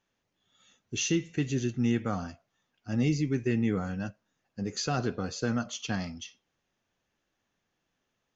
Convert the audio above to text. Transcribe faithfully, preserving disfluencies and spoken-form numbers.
The sheep fidgeted nearby, uneasy with their new owner and excited by so much change.